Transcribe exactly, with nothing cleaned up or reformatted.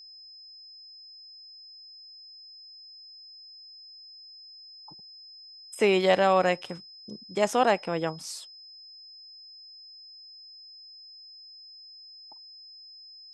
Sí, ya era hora de que, ya es hora de que vayamos.